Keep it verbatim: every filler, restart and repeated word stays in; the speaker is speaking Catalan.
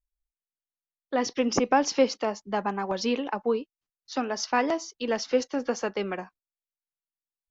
Les principals festes de Benaguasil avui són les falles i les festes de setembre.